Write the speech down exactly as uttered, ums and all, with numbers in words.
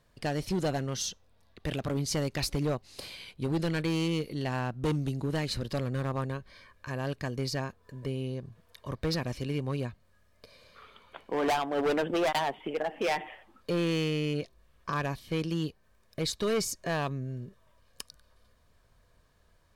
de Ciudadanos per la província de Castelló. Jo vull donar-hi la benvinguda i sobretot l'enhorabona a l'alcaldessa d'Orpesa, Araceli de Moya. Hola, muy buenos días y gracias. Eh, Araceli, esto es... Um,